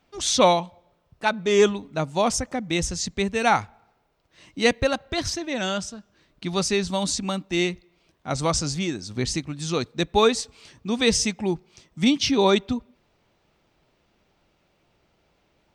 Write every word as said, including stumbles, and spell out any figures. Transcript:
um só cabelo da vossa cabeça se perderá. E é pela perseverança que vocês vão se manter as vossas vidas. O versículo dezoito. Depois, no versículo vinte e oito,